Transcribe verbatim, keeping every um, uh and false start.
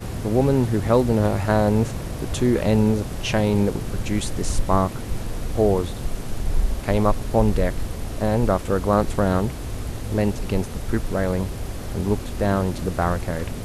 The woman who held in her hands the two ends of the chain that would produce this spark paused, came up upon deck, and, after a glance round, leant against the poop railing and looked down into the barricade.